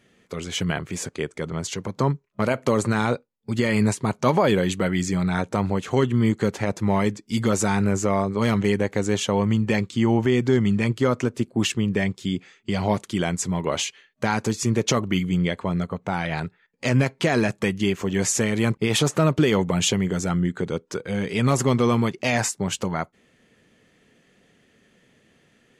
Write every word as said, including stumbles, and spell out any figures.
Raptors és a Memphis a két kedvenc csapatom. A Raptorsnál ugye én ezt már tavalyra is bevizionáltam, hogy hogy működhet majd igazán ez az olyan védekezés, ahol mindenki jó védő, mindenki atletikus, mindenki ilyen hat-kilenc magas. Tehát, hogy szinte csak big wingek vannak a pályán. Ennek kellett egy év, hogy összeérjen, és aztán a playoffban sem igazán működött. Én azt gondolom, hogy ezt most tovább